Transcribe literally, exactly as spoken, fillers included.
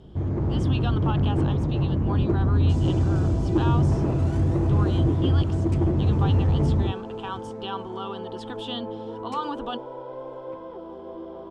This week on the podcast, I'm speaking with Morning Reveries and her spouse, Dorian Helix. You can find their Instagram accounts down below in the description, along with a bunch